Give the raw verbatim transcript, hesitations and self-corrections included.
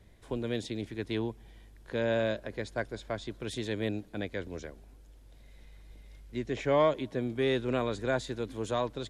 Fundament significatiu que aquest acte es faci precisament en aquest museu. Dit això, i també donar les gràcies a tots vosaltres